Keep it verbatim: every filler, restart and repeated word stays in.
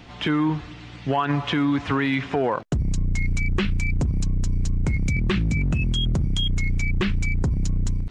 two, one, two, three, four.